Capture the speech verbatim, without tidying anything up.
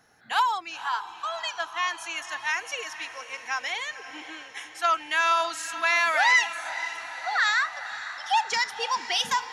No, mija. Only the fanciest of fanciest people can come in. So no swearing. Mom, you can't judge people based off